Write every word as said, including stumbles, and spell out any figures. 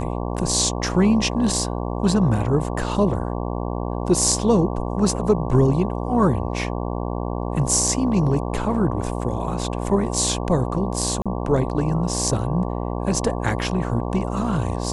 The strangeness was a matter of color. The slope was of a brilliant orange, and seemingly covered with frost, for it sparkled so brightly in the sun as to actually hurt the eyes.